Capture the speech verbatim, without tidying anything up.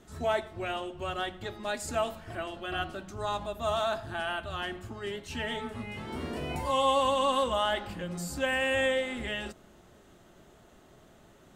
quite well, but I give myself hell when at the drop of a hat I'm preaching. All I can say is